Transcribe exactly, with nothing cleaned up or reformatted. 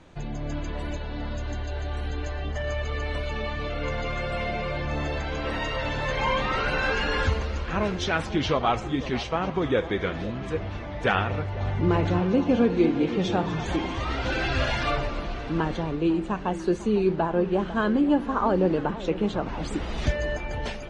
هر آنچه از کشاورزی کشور باید بدانید در مجله رادیویی کشاورزی، مجله تخصصی برای همه فعالان بخش کشاورزی.